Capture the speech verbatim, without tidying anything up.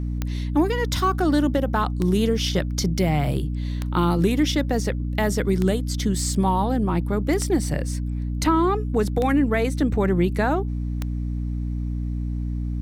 And we're going to talk a little bit about leadership today, uh, leadership as it, as it relates to small and micro businesses. Tom was born and raised in Puerto Rico.